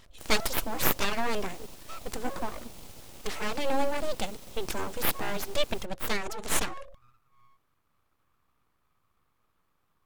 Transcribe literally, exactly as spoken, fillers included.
Thank you for staying lingering with the recording. And hardly knowing what he did, he drove his spurs deep into its sides with a shout.